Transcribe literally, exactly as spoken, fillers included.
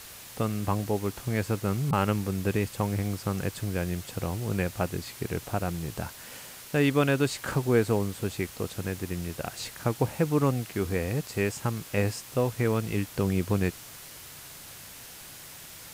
어떤 방법을 통해서든 많은 분들이 정행선 애청자님처럼 은혜 받으시기를 바랍니다. 자, 이번에도 시카고에서 온 소식 또 전해드립니다. 시카고 헤브론 교회 제삼 에스더 회원 일동이 보내